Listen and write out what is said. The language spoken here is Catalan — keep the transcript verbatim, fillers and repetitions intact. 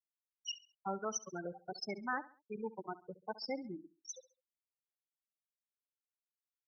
el dos coma dos per cent mat i l'u coma tres per cent minus.